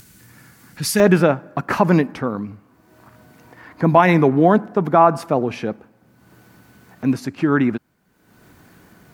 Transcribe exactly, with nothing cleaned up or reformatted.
Hesed is a, a covenant term, combining the warmth of God's fellowship and the security of his